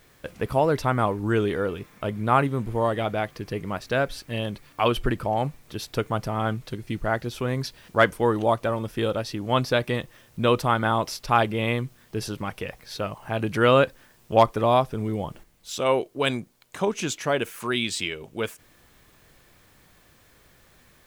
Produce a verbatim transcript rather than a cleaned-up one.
They called their timeout really early, like not even before I got back to taking my steps, and I was pretty calm, just took my time, took a few practice swings. Right before we walked out on the field, I see one second, no timeouts, tie game. This is my kick. So had to drill it, walked it off, and we won. So when coaches try to freeze you with